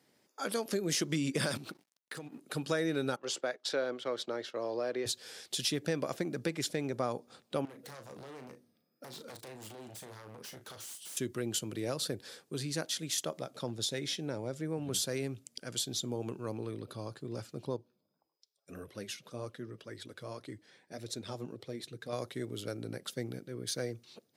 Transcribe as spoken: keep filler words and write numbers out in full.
I don't think we should be um, com- complaining in that respect. Um, so it's nice for all areas to chip in. But I think the biggest thing about Dominic Calvert-Lewin, as, as Dave was alluding to, how much it costs to bring somebody else in, was he's actually stopped that conversation now. Everyone was saying, ever since the moment Romelu Lukaku left the club, going to replace Lukaku, replace Lukaku. Everton haven't replaced Lukaku, was then the next thing that they were saying.